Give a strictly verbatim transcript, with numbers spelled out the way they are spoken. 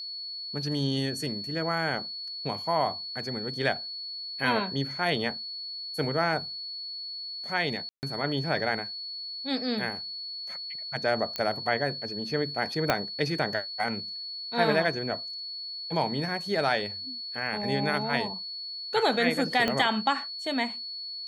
มันจะมีสิ่งที่เรียกว่าหัวข้ออาจจะเหมือนเมื่อกี้แหละอ่าแบบมีอ่าไพ่อย่างเงี้ยสมมุติว่าไพ่เนี่ยมันสามารถมีเท่าไหร่ก็ได้นะอืมอืมอ่าไพ่อาจจะแบบแต่ละใบก็อาจจะมีชื่อไม่ต่างชื่อไม่ต่างไอยชื่อต่างกันอ่ไพ่ใบแรกก็จะาเป็นแบบสมองมีหน้าที่อะไรอ่าอ๋ออันนี้เป็นหน้าไพ่ก็อ่าเหมือนเป็นไพ่ก็ฝึกการจะเขียนว่าแบบ จำปะใช่ไหม